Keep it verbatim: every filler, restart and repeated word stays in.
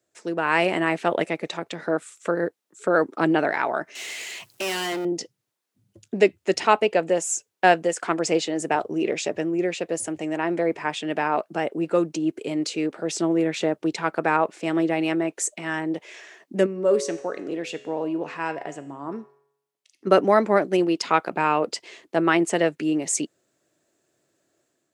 flew by, and I felt like I could talk to her for, for another hour. And the, the topic of this, of this conversation is about leadership, and leadership is something that I'm very passionate about, but we go deep into personal leadership. We talk about family dynamics and the most important leadership role you will have as a mom. But more importantly, we talk about the mindset of being a C E O.